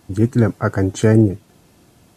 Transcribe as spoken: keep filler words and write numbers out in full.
свидетелем окончания